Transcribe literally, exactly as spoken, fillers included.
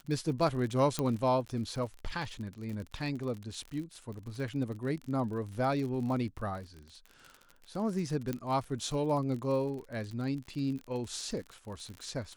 Mister Butteridge also involved himself passionately in a tangle of disputes for the possession of a great number of valuable money prizes. Some of these had been offered so long ago as nineteen oh six for success